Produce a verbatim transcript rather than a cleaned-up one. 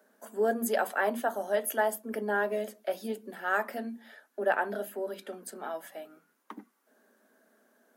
Wurden sie auf einfache Holzleisten genagelt, erhielten Haken oder andere Vorrichtungen zum Aufhängen.